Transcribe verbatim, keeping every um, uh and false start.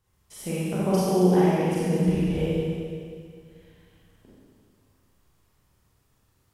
See, across all areas within P P.